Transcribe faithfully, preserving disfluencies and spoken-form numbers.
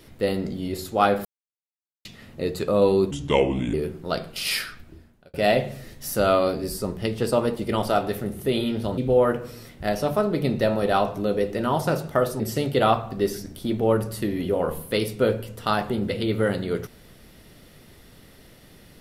then you swipe to O W, like okay. So there's some pictures of it. You can also have different themes on the keyboard. Uh, so I thought we can demo it out a little bit, and also as personal, sync it up this keyboard to your Facebook typing behavior and your